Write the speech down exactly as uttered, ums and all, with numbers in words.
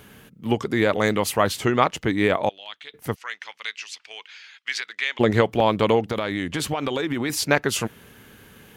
look at the Outlandos race too much, but yeah, I like it. For free and confidential support, visit the gambling helpline dot org dot a u. Just one to leave you with, Snackers from